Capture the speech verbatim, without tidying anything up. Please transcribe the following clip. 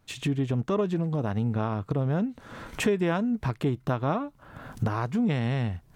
지지율이 좀 떨어지는 것 아닌가. 그러면 최대한 밖에 있다가 나중에